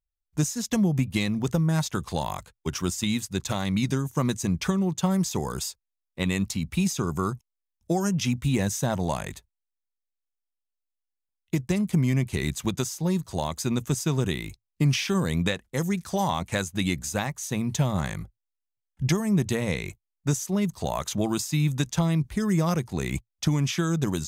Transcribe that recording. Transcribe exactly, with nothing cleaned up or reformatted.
The system will begin with a master clock, which receives the time either from its internal time source, an N T P server, or a G P S satellite. It then communicates with the slave clocks in the facility, ensuring that every clock has the exact same time. During the day, the slave clocks will receive the time periodically to ensure there is